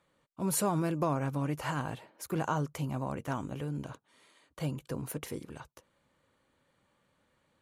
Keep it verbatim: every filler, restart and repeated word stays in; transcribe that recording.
Om Samuel bara varit här skulle allting ha varit annorlunda, tänkte hon förtvivlat.